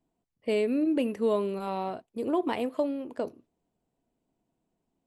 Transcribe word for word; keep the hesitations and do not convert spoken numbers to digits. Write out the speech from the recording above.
Thế bình thường ờ, những lúc mà em không cậu